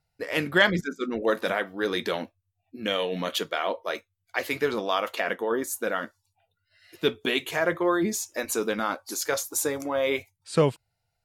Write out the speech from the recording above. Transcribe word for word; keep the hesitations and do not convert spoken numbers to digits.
And Grammys is an award that I really don't know much about. Like, I think there's a lot of categories that aren't the big categories, and so they're not discussed the same way. So